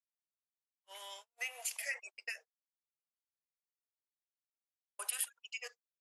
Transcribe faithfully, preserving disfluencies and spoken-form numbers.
嗯，那你看你这个我就说你这个